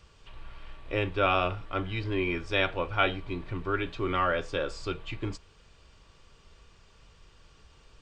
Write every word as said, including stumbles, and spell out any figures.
And uh, I'm using an example of how you can convert it to an R S S so that you can